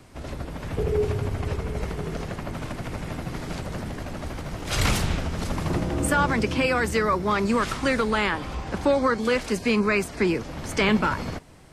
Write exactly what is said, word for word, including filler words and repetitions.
Sovereign to K R zero one, you are clear to land. The forward lift is being raised for you. Stand by.